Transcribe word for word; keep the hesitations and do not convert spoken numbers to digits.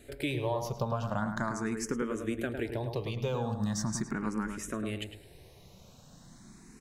Všetkých, volám sa Tomáš Vránka, z iks té bé vás vítam pri tomto videu. Dnes som si pre vás nachystal niečo